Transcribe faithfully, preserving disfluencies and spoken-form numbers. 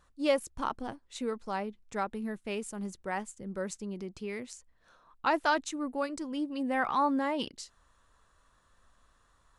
"Yes, Papa," she replied, dropping her face on his breast and bursting into tears. "I thought you were going to leave me there all night."